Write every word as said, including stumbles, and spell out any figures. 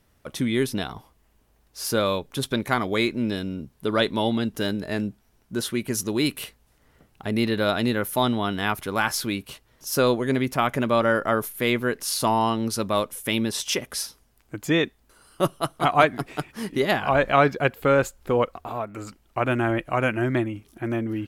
two years now. So just been kind of waiting in the right moment, and, and this week is the week. I needed a I needed a fun one after last week. So we're going to be talking about our, our favorite songs about famous chicks. That's it. I, I yeah. I, I at first thought, oh, there's, I don't know, I don't know many, and then we